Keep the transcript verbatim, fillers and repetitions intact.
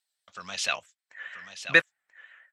for myself. For myself. Bef-